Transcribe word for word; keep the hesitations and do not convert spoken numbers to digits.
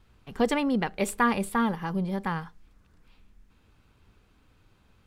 เขาจะไม่มีแบบเอสตาเอสตาเหรอคะคุณจิตตา